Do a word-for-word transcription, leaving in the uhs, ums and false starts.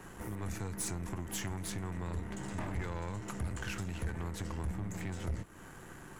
Nummer vierzehn, Produktionszielnummer New York, Bandgeschwindigkeit neunzehn Komma fünf, vierundzwanzig